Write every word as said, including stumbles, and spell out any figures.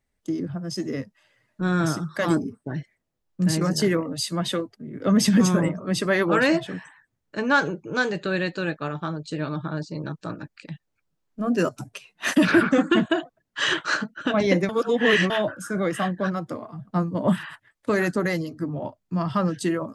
っていう話で、うん、しっかり虫歯治療をしましょうという、あ、虫歯じゃないよ、うん、虫歯予防しましょう。あれな、なんでトイレトレから歯の治療の話になったんだっけ？なんでだったっけまあいいや、でも、ホイルもすごい参考になったわ。あの、トイレトレーニングも、まあ歯の治療